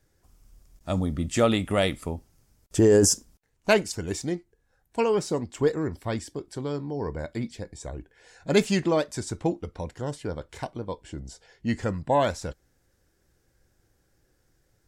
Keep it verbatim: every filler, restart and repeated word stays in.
And we'd be jolly grateful. Cheers. Thanks for listening. Follow us on Twitter and Facebook to learn more about each episode. And if you'd like to support the podcast, you have a couple of options. You can buy us a